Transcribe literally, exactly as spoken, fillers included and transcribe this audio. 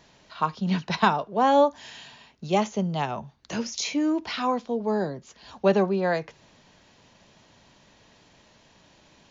talking about? Well, yes and no. Those two powerful words, whether we are